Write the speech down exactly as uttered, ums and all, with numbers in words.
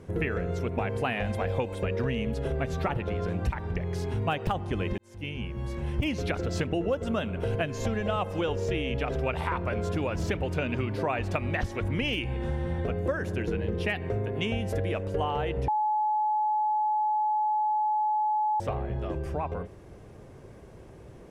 interference with my plans, my hopes, my dreams, my strategies and tactics, my calculated schemes. He's just a simple woodsman, and soon enough we'll see just what happens to a simpleton who tries to mess with me. But first there's an enchantment that needs to be applied to decide the proper